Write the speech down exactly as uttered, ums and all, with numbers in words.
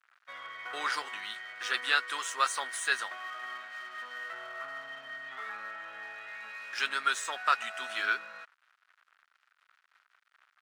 Aujourd'hui, j'ai bientôt soixante-seize ans. Je ne me sens pas du tout vieux.